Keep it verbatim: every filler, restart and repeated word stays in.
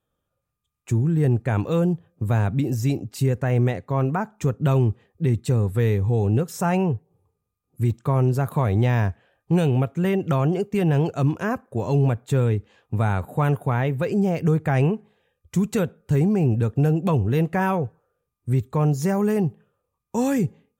Chú liền cảm ơn và bịn dịn chia tay mẹ con bác chuột đồng để trở về hồ nước xanh. Vịt con ra khỏi nhà, ngẩng mặt lên đón những tia nắng ấm áp của ông mặt trời và khoan khoái vẫy nhẹ đôi cánh. Chú chợt thấy mình được nâng bổng lên cao. Vịt con reo lên: "Ôi,